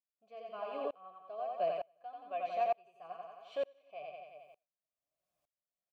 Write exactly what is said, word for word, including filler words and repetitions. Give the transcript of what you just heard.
जलवायु आमतौर पर कम वर्षा के साथ शुष्क है।